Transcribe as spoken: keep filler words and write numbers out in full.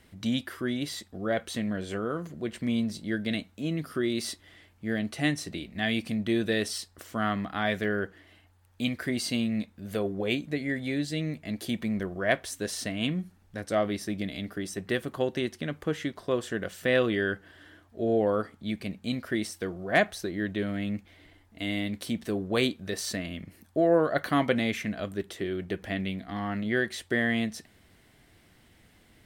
decrease reps in reserve, which means you're going to increase your intensity. Now you can do this from either increasing the weight that you're using and keeping the reps the same. That's obviously going to increase the difficulty. It's going to push you closer to failure. Or you can increase the reps that you're doing and keep the weight the same. Or a combination of the two, depending on your experience.